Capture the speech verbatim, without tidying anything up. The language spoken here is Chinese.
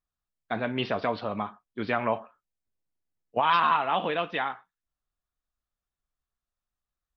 刚才 miss 小轿车嘛，就这样咯。哇，然后回到家，